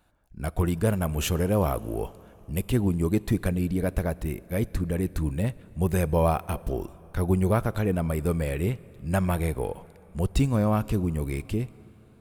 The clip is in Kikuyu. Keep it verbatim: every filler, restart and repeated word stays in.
na kũringana na mũcorere waguo nĩ kĩgunyũ gĩtuĩkanĩirie gatagatĩ ga itunda rĩtune mũthemba wa apple. Kagunyũ gaka karĩ na maitho merĩ na magego. Mũting'oe wa kĩgunyũ gĩkĩ